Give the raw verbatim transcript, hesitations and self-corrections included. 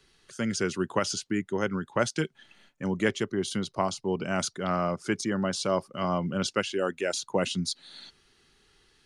thing says request to speak. Go ahead and request it, and we'll get you up here as soon as possible to ask uh, Fitzy or myself, um, and especially our guests, questions.